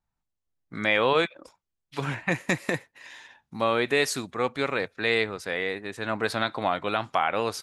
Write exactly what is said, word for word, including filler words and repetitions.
Me voy por- me voy de su propio reflejo. O sea, e- ese nombre suena como algo lamparoso.